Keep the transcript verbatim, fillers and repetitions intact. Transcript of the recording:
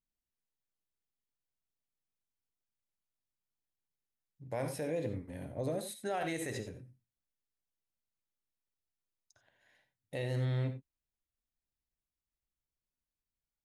Ben severim ya. O zaman Sütlü Aliye seçelim. Em,